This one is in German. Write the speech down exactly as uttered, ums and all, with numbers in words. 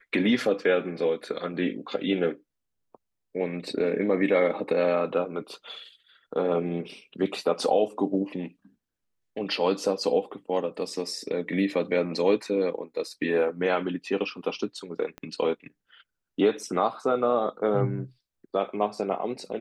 geliefert werden sollte an die Ukraine. Und äh, immer wieder hat er damit ähm, wirklich dazu aufgerufen und Scholz dazu aufgefordert, dass das äh, geliefert werden sollte und dass wir mehr militärische Unterstützung senden sollten. Jetzt nach seiner ähm, nach seiner Amtseinführung